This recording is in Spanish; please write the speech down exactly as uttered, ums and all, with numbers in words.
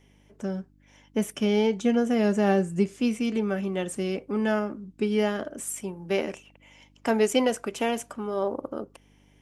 To- Es que yo no sé, o sea, es difícil imaginarse una vida sin ver. En cambio, sin escuchar es como,